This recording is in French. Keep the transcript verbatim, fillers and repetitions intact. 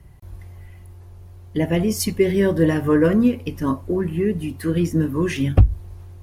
La vallée supérieure de la Vologne est un haut lieu du tourisme vosgien.